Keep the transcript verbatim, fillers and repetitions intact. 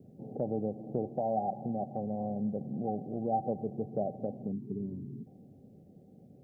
cover the sort of fallout from that point on, but we'll, we'll wrap up with just that section today.